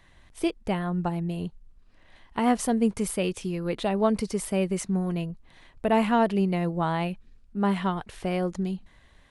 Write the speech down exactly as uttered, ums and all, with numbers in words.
Sit down by me. I have something to say to you which I wanted to say this morning, but I hardly know why. My heart failed me.